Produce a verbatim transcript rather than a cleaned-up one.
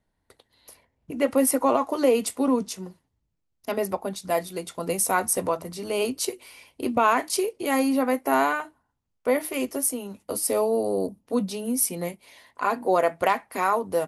E depois você coloca o leite por último. A mesma quantidade de leite condensado, você bota de leite e bate, e aí já vai estar perfeito, assim, o seu pudim em si, né? Agora, pra calda.